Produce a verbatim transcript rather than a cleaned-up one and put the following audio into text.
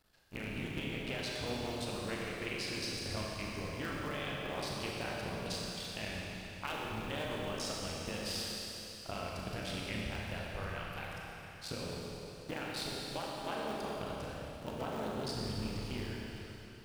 You know, you being a guest co-host on a regular basis is to help you grow your brand, but also give back to our listeners. And I would never want something like this uh, to potentially impact that burnout factor. So, yeah, so why, why do I talk about that? Well, why do our listeners need to hear